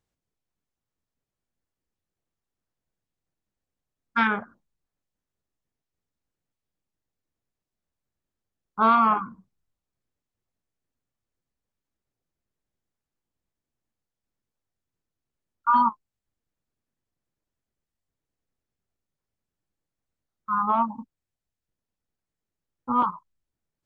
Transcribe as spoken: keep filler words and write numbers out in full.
嗯，哦，哦，哦，